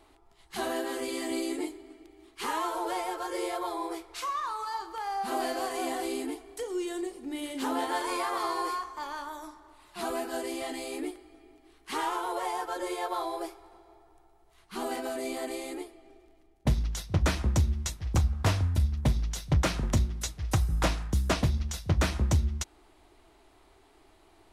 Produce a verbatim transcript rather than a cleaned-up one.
However you need me, however do you want me, however, however do you need me, do you need me, however do you want me, however do you need me, however do you want me, however do you need me.